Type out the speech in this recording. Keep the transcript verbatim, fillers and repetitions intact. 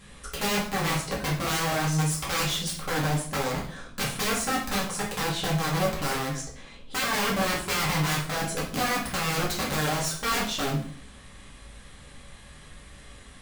characteristic of Myers' cautious prudence that, before self-intoxication had been closed, he made no further efforts of any kind to earnest fortune.